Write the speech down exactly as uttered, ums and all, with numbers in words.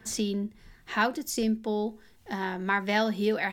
zien. Houd het simpel, uh, maar wel heel erg